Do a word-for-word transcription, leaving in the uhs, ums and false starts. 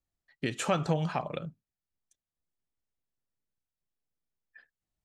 给串通好了。